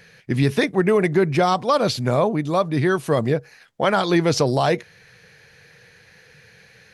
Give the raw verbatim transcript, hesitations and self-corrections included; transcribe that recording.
If you think we're doing a good job, let us know. We'd love to hear from you. Why not leave us a like?